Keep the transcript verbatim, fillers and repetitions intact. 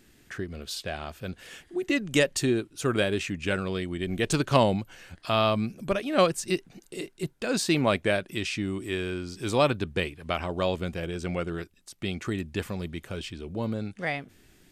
treatment of staff. And we did get to sort of that issue generally. We didn't get to the comb. Um, but, you know, it's it, it it does seem like that issue is, is a lot of debate about how relevant that is and whether it's being treated differently because she's a woman. Right.